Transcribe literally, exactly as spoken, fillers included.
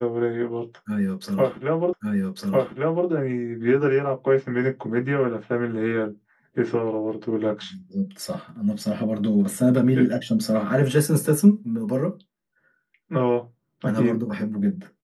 رايق برضه. ايوه بصراحة. وأفلام برضه ايوه بصراحة. وأفلام برضه يعني بيقدر يلعب كويس ما بين الكوميديا والأفلام اللي هي الإثارة برضه والأكشن. بالظبط صح، انا بصراحة برضو بس انا بميل للاكشن بصراحة. عارف جيسون ستاثام من بره؟ اه، انا برضو أكيد. بحبه جدا.